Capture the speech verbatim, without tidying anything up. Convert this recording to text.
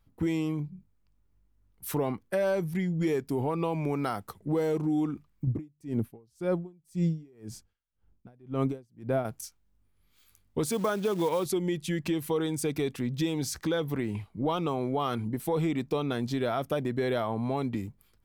queen from everywhere to honor monarch wey rule Britain for seventy years. Na the longest be that. Osinbajo go also meet U K Foreign Secretary James Cleverly one-on-one before he return Nigeria after the burial on Monday.